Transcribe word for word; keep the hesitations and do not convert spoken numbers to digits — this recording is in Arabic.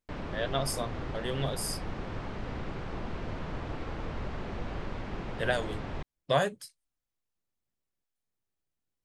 هي ناقصة، اليوم ناقص. يا لهوي، ضاعت.